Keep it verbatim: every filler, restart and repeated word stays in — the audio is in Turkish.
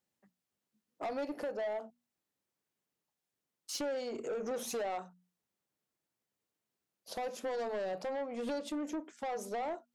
Amerika'da. Şey Rusya. Saçmalama ya. Tamam yüz ölçümü çok fazla.